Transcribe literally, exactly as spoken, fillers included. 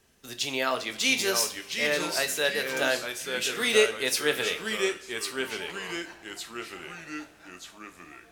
the genealogy of Jesus, genealogy of Jesus and I said at the time, I said you should read it, it's riveting. Read it, it's riveting. Read it, it's riveting. Read it, it's riveting.